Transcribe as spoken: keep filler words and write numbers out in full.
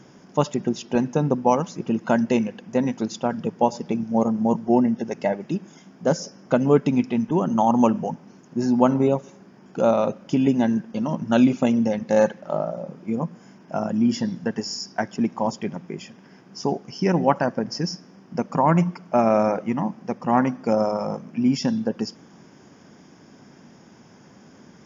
First it will strengthen the borders, it will contain it, then it will start depositing more and more bone into the cavity, thus converting it into a normal bone. This is one way of uh, killing and you know nullifying the entire uh, you know uh, lesion that is actually caused in a patient. So here what happens is the chronic uh, you know the chronic uh, lesion that is